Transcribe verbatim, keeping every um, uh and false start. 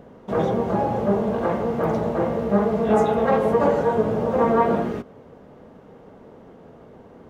Jetzt